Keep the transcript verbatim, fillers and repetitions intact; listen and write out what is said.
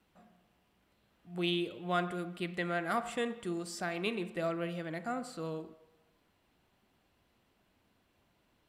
We want to give them an option to sign in if they already have an account. So